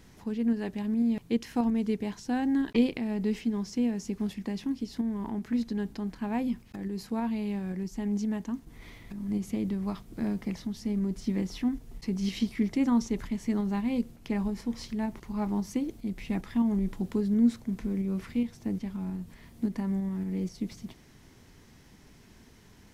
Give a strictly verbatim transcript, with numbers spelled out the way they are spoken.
Le projet nous a permis et de former des personnes et de financer ces consultations qui sont en plus de notre temps de travail, le soir et le samedi matin. On essaye de voir quelles sont ses motivations, ses difficultés dans ses précédents arrêts et quelles ressources il a pour avancer. Et puis après, on lui propose, nous, ce qu'on peut lui offrir, c'est-à-dire notamment les substituts.